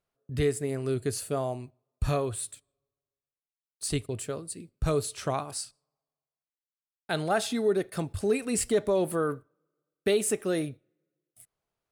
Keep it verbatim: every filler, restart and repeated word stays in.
Disney and Lucasfilm post sequel trilogy, post T R O S. Unless you were to completely skip over basically